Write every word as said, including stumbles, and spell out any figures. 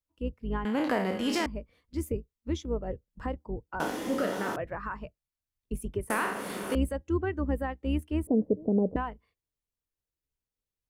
के क्रियान्वयन का नतीजा है जिसे विश्व भर को अब भुगतना पड़ रहा है। इसी के साथ तेईस अक्टूबर दो हज़ार तेईस के संक्षिप्त समाचार